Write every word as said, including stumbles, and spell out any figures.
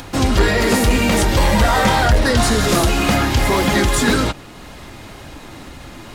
Nothing too hard for you to